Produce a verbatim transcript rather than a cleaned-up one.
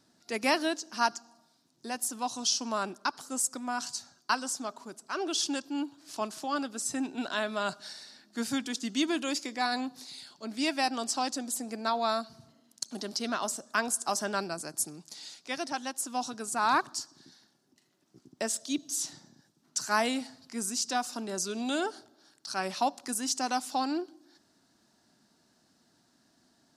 Der Gerrit hat letzte Woche schon mal einen Abriss gemacht, alles mal kurz angeschnitten, von vorne bis hinten einmal gefühlt durch die Bibel durchgegangen. Und wir werden uns heute ein bisschen genauer mit dem Thema Angst auseinandersetzen. Gerrit hat letzte Woche gesagt, es gibt drei Gesichter von der Sünde, drei Hauptgesichter davon.